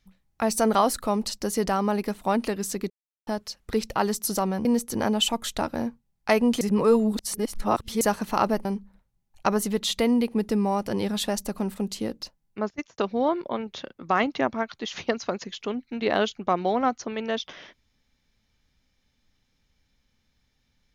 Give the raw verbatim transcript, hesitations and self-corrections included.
Als dann rauskommt, dass ihr damaliger Freund Larissa getötet hat, bricht alles zusammen. Sie ist in einer Schockstarre. Eigentlich ist die Sache verarbeiten, aber sie wird ständig mit dem Mord an ihrer Schwester konfrontiert. Man sitzt daheim und weint ja praktisch vierundzwanzig Stunden, die ersten paar Monate zumindest.